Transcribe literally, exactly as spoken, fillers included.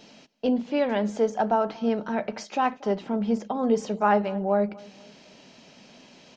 Inferences about him are extracted from his only surviving work.